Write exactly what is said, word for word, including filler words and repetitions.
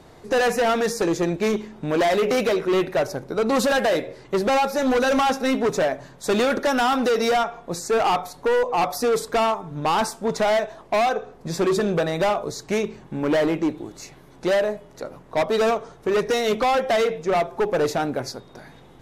इस तरह से हम इस सॉल्यूशन की मोलैलिटी कैलकुलेट कर सकते हैं। तो दूसरा टाइप, इस बार आपसे मोलर मास नहीं पूछा है, सोल्यूट का नाम दे दिया, उससे आपको आपसे उसका मास पूछा है और जो सॉल्यूशन बनेगा उसकी मोलैलिटी पूछी। क्लियर है? चलो कॉपी करो, फिर देखते हैं एक और टाइप जो आपको परेशान कर सकता है।